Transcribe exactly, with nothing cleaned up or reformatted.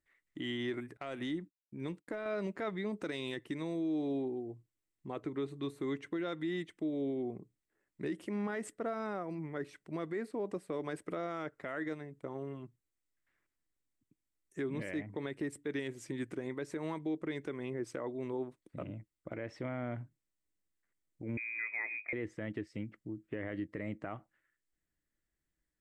E ali nunca, nunca vi um trem. Aqui no Mato Grosso do Sul, tipo, eu já vi, tipo, meio que mais pra, mais, tipo, uma vez ou outra só, mais pra carga, né? Então, eu não sei É, como é que é a experiência, assim, de trem. Vai ser uma boa pra mim também, vai ser algo novo, sabe? sim, parece uma, um interessante, assim, tipo, viajar de trem e tal.